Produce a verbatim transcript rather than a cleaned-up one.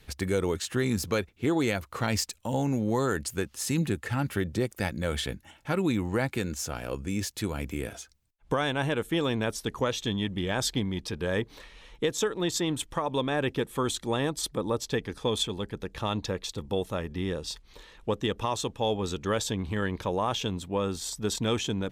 to go to extremes, but here we have Christ's own words that seem to contradict that notion. How do we reconcile these two ideas? Brian, I had a feeling that's the question you'd be asking me today. It certainly seems problematic at first glance, but let's take a closer look at the context of both ideas. What the Apostle Paul was addressing here in Colossians was this notion that